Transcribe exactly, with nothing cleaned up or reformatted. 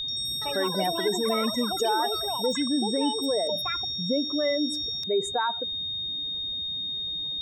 For example, this is an antique jar. This is a zinc lid. Zinc lids, they stop the